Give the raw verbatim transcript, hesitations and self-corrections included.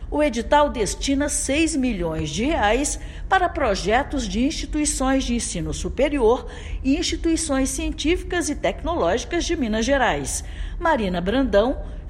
O edital destina seis milhões de reais para projetos de instituições de ensino superior e instituições científicas e tecnológicas de Minas Gerais. Marina Brandão,